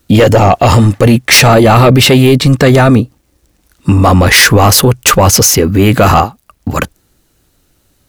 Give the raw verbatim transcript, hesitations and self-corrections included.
यदा अहं परीक्षायाः विषये चिन्तयामि, मम श्वासोच्छ्वासस्य वेगः वर्धते।